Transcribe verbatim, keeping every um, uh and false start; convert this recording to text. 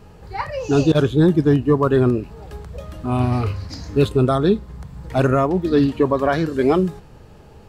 Nanti hari Senin kita coba dengan uh, Des Nandali. Hari Rabu kita coba terakhir dengan